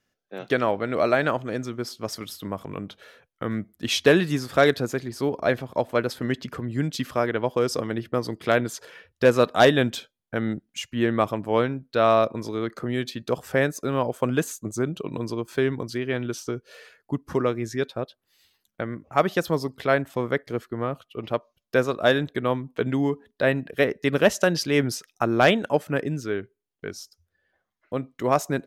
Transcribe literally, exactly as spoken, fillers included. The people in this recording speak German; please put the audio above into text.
Ja. Genau, wenn du alleine auf einer Insel bist, was würdest du machen? Und ähm, ich stelle diese Frage tatsächlich so einfach auch, weil das für mich die Community-Frage der Woche ist. Und wenn ich mal so ein kleines Desert Island ähm, Spiel machen wollen, da unsere Community doch Fans immer auch von Listen sind und unsere Film- und Serienliste gut polarisiert hat, ähm, habe ich jetzt mal so einen kleinen Vorweggriff gemacht und habe Desert Island genommen. Wenn du dein, den Rest deines Lebens allein auf einer Insel bist und du hast einen